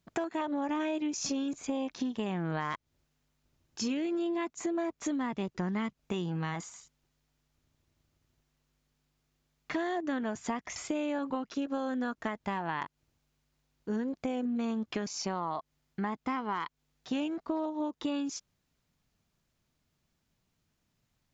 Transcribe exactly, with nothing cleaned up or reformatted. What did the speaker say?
トがもらえる申請期限はじゅうにがつ末までとなっています。カードの作成をご希望の方は、運転免許証、または健康保険証